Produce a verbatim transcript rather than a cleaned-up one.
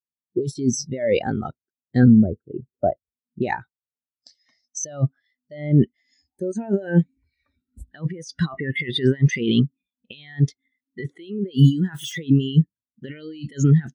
which is very unluck- unlikely, but yeah. So then those are the L P S popular characters I'm trading, and the thing that you have to trade me literally doesn't have